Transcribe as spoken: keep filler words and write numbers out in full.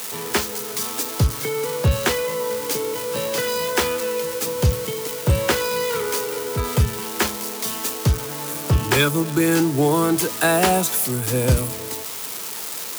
Never been one to ask for help.